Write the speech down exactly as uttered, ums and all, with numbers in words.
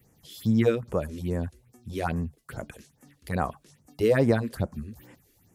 hier bei mir Jan Köppen. Genau, der Jan Köppen.